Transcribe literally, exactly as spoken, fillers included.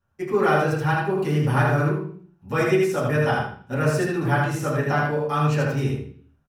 राजस्थानको केही भागहरू वैदिक सभ्यता र सिन्धु घाटी सभ्यताको अंश थिए।